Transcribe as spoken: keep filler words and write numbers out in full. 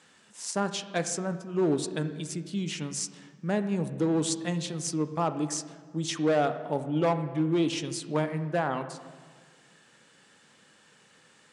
Such excellent laws and institutions, many of those ancient republics which were of long durations were endowed